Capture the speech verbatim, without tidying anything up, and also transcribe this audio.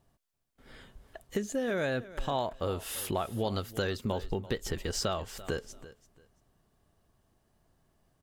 Is there a part of like one of those multiple bits of yourself that